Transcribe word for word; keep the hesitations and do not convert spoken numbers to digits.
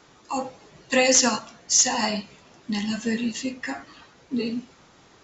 Ho preso sei nella verifica di